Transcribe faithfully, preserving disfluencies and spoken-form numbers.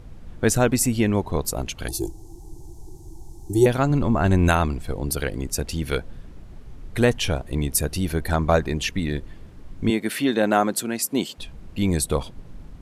weshalb ich sie hier nur kurz anspreche. Wir rangen um einen Namen für unsere Initiative. Gletscherinitiative kam bald ins Spiel. Mir gefiel der Name zunächst nicht, ging es doch